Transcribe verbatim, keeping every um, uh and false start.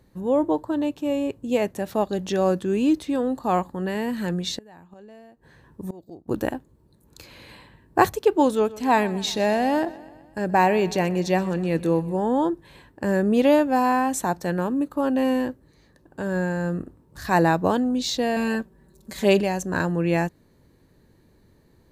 تصور بکنه که یه اتفاق جادویی توی اون کارخونه همیشه در حال وقوع بوده. وقتی که بزرگتر میشه برای جنگ جهانی دوم میره و ثبت نام میکنه، خلبان میشه، خیلی از مأموریت